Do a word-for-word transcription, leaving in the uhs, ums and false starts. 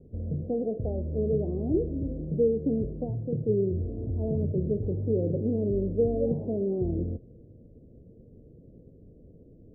sort of like early on, they can practice these, I don't want to say just a fear, but you know what I mean, very turn on.